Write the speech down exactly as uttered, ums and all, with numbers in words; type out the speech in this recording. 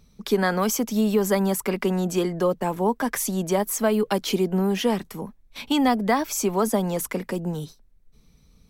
Киноносят ее за несколько недель до того, как съедят свою очередную жертву, иногда всего за несколько дней.